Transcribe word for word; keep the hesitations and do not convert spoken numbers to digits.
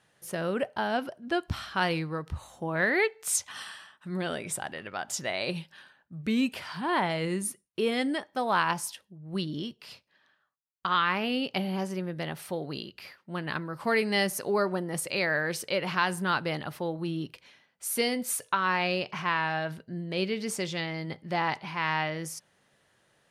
episode of the Potty Report. I'm really excited about today because in the last week, I, and it hasn't even been a full week when I'm recording this or when this airs, it has not been a full week since I have made a decision that has